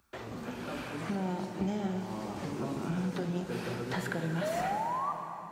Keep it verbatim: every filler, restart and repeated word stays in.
もうね、本当に助かります。